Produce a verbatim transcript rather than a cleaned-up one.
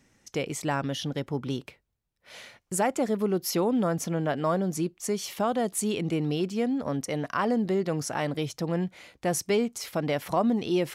der Islamischen Republik. Seit der Revolution neunzehnhundertneunundsiebzig fördert sie in den Medien und in allen Bildungseinrichtungen das Bild von der frommen Ehefrau